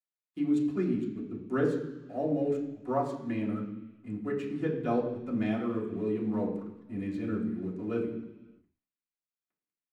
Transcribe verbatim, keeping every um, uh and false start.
He was pleased with the brisk, almost brusque manner in which he had dealt with the matter of William Roper in his interview with Olivia.